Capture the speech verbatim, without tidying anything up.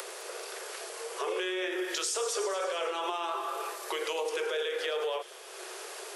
हमने जो सबसे बड़ा कारनामा कोई दो हफ्ते पहले किया वो